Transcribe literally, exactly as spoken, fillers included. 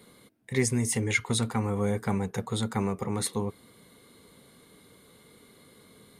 Різниця між козаками-вояками та козаками-промисловиками